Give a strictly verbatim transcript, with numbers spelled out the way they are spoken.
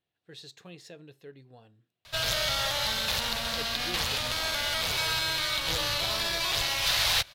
verses twenty-seven to thirty-one.